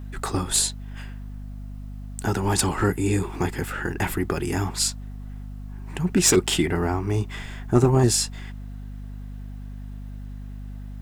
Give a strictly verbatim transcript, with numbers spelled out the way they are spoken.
You're close. Otherwise I'll hurt you like I've hurt everybody else. Don't be so cute around me, otherwise